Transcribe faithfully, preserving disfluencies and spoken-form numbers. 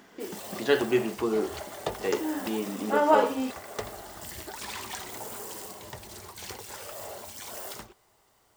He tried to blame people that been in the fault.